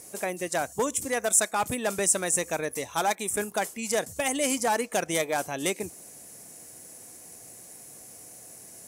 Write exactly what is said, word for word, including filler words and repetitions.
का इंतजार भोजपुरी दर्शक काफी लंबे समय से कर रहे थे। हालांकि फिल्म का टीजर पहले ही जारी कर दिया गया था, लेकिन